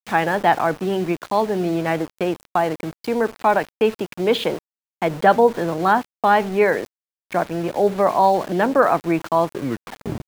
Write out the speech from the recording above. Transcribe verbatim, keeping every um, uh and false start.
China that are being recalled in the United States by the Consumer Product Safety Commission had doubled in the last five years, dropping the overall number of recalls